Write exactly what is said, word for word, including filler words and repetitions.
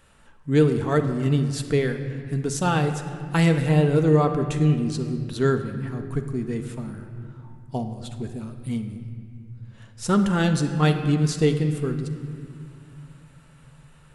Really hardly any to spare, and besides, I have had other opportunities of observing how quickly they fire, almost without aiming. Sometimes it might be mistaken for a